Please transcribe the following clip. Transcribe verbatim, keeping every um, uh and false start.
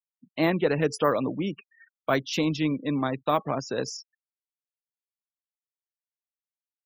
and get a head start on the week by changing in my thought process